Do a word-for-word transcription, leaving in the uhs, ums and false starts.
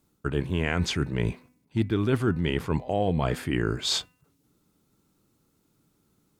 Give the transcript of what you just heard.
and he answered me. He delivered me from all my fears.